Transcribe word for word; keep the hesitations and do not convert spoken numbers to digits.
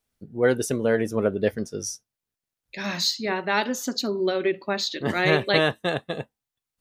what are the similarities? What are the differences? Gosh, yeah, that is such a loaded question, right? Like,